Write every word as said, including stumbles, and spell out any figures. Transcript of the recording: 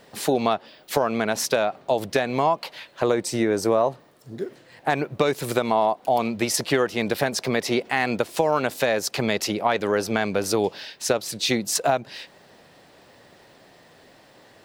former Foreign Minister of Denmark. Hello to you as well. Good. And both of them are on the Security and Defence Committee and the Foreign Affairs Committee, either as members or substitutes. Um,